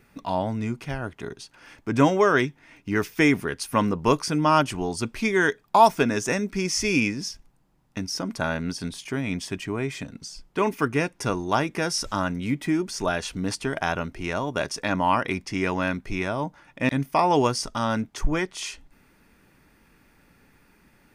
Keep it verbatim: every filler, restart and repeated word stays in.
all new characters. But don't worry, your favorites from the books and modules appear often as N P Cs and sometimes in strange situations. Don't forget to like us on YouTube slash Mister Atom P L, that's M R A T O M P L, and follow us on Twitch